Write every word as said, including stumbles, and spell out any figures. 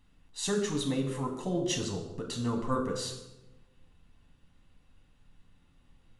Search was made for a cold chisel, but to no purpose.